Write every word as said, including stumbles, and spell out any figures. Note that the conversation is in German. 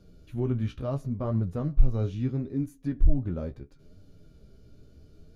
wurde die Straßenbahn mitsamt Passagieren ins Depot geleitet.